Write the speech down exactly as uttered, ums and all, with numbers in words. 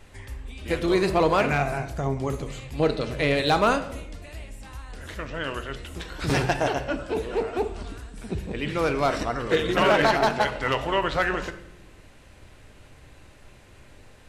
¿Qué tú dices, Palomar? Nada, estaban muertos. Muertos. Eh, ¿Lama? Es que no sé lo que es esto. El himno del bar, Manolo. No, te, te lo juro, pensaba que me...